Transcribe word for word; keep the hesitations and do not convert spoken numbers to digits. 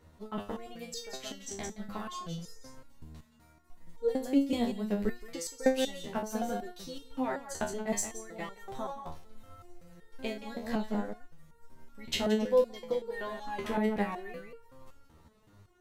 reading instructions and precautions. Let's begin with a brief description of some of the key parts of the S four F pump. Inlet cover, rechargeable nickel metal hydride battery,